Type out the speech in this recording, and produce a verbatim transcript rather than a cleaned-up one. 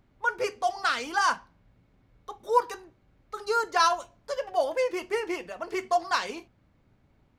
มันผิดตรงไหนล่ะต้องพูดกันต้องยืดยาวก็จะมาบอกว่าพี่ผิดพี่ผิดอ่ะมันผิดตรงไหน